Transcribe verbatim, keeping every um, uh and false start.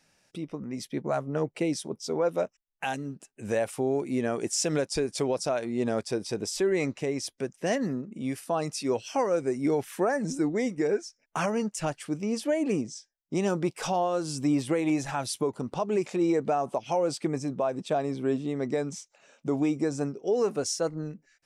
people, and these people have no case whatsoever. And therefore, you know, it's similar to, to what I, you know, to, to the Syrian case. But then you find to your horror that your friends, the Uyghurs, are in touch with the Israelis. You know, because the Israelis have spoken publicly about the horrors committed by the Chinese regime against the Uyghurs. And all of a sudden,